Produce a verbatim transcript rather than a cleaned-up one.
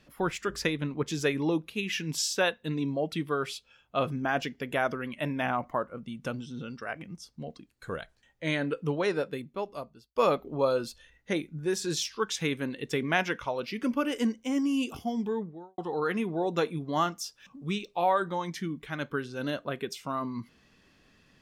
for Strixhaven, which is a location set in the multiverse of Magic the Gathering and now part of the Dungeons and Dragons multi. Correct. And the way that they built up this book was, hey, this is Strixhaven. It's a magic college. You can put it in any homebrew world or any world that you want. We are going to kind of present it like it's from